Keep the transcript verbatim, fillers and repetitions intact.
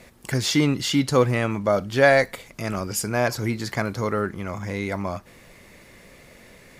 because she she told him about Jack and all this and that, so he just kind of told her, you know, hey, I'm a